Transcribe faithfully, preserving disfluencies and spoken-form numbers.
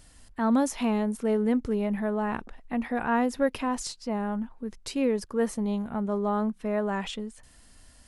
Alma's hands lay limply in her lap, and her eyes were cast down, with tears glistening on the long fair lashes.